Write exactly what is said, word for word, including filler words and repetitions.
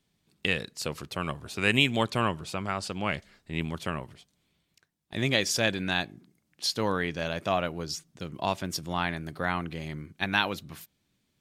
it. So for turnover. So they need more turnovers somehow, some way. They need more turnovers. I think I said in that story that I thought it was the offensive line and the ground game, and that was before.